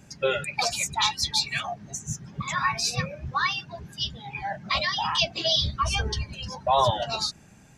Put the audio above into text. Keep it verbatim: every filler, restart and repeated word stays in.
Producers, you know? This is cool. I don't understand why you won't see me. I know you get paid. I am getting bombs.